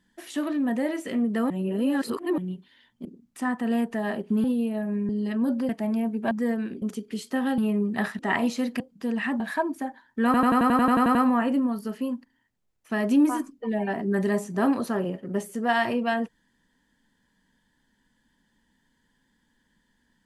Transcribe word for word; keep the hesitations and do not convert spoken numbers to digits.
في شغل المدارس ان الدوام هي هي سوق يعني الساعة تلاتة اتنين المدة تانية بيبقى انت بتشتغلي من اخر بتاع اي شركة لحد الخمسة لو مواعيد الموظفين. فدي ميزة صح. المدرسة، دوام قصير. بس بقى ايه بقى